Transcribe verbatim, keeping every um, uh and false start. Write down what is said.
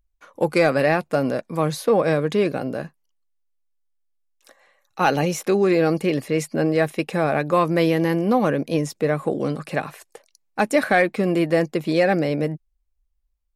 och överätande var så övertygande. Alla historier om tillfrisknande jag fick höra gav mig en enorm inspiration och kraft. Att jag själv kunde identifiera mig med